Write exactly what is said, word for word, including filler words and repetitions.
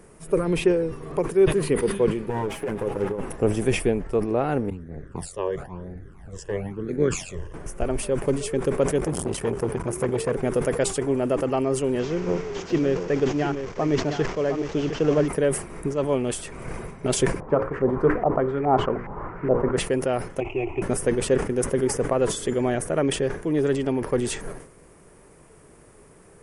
Staramy się patriotycznie podchodzić do święta tego. Prawdziwe święto dla armii, powstałej po uzyskaniu niepodległości. Staram się obchodzić święto patriotycznie. Święto piętnastego sierpnia to taka szczególna data dla nas żołnierzy, bo czcimy tego dnia pamięć naszych kolegów, którzy przelewali krew za wolność naszych dziadków, rodziców, a także naszą. Dlatego święta takie jak piętnastego sierpnia, piętnastego listopada, trzeciego maja staramy się wspólnie z rodziną obchodzić